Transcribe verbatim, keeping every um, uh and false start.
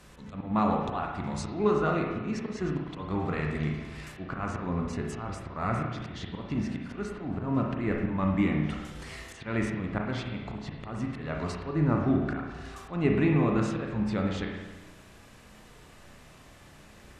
Samo malo platimo za ulaz, ali nismo se zbog toga uvredili. Ukazalo nam se carstvo različitih životinjskih vrsta u veoma prijatnom ambijentu. Sreli smo i tadašnjeg kuće pazitelja, gospodina Vuka. On je brinuo da sve funkcioniše